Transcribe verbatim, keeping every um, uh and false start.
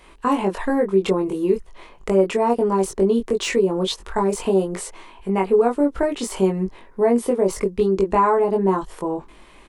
"I have heard," rejoined the youth, "that a dragon lies beneath the tree on which the prize hangs, and that whoever approaches him runs the risk of being devoured at a mouthful."